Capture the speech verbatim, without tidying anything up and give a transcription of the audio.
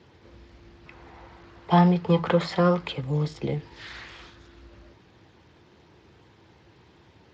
Памятник русалке возле.